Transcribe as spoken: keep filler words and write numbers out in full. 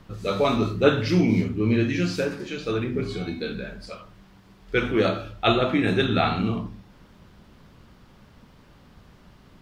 da quando da giugno duemiladiciassette c'è stata l'inversione di tendenza, per cui alla fine dell'anno